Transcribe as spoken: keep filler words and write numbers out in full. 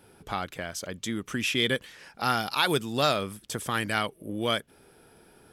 podcast. I do appreciate it. Uh, I would love to find out what